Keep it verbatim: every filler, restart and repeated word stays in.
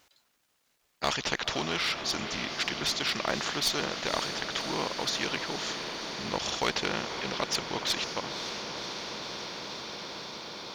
Architektonisch sind die stilistischen Einflüsse der Architektur aus Jerichow noch heute in Ratzeburg sichtbar.